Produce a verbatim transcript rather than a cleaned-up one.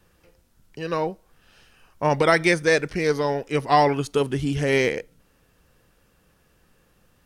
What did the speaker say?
You know, um, but I guess that depends on if all of the stuff that he had